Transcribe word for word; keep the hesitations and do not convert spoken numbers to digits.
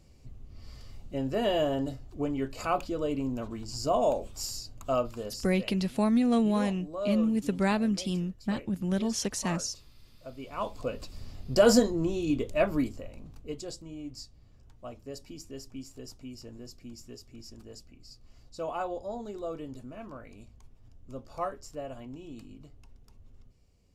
And then when you're calculating the results of this break thing, into Formula One in with the Brabham team met right? with little this success. Of the output doesn't need everything. It just needs like this piece, this piece, this piece, and this piece, this piece, and this piece. So I will only load into memory the parts that I need